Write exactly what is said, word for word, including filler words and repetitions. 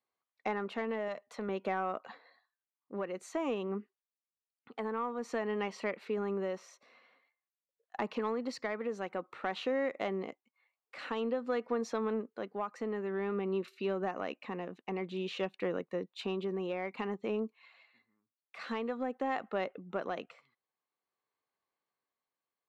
and I'm trying to, to make out what it's saying. And then all of a sudden I start feeling this, I can only describe it as like a pressure, and kind of like when someone like walks into the room and you feel that like kind of energy shift or like the change in the air kind of thing. Mm-hmm. Kind of like that, but but like